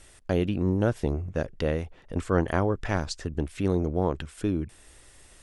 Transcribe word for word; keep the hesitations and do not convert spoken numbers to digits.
I had eaten nothing that day, and for an hour past had been feeling the want of food.